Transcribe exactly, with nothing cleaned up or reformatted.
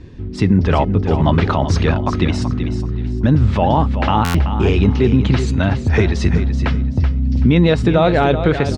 siden drapet på den amerikanske aktivisten. Men hva er egentlig den kristne høyresiden? Min gjest i dag er professor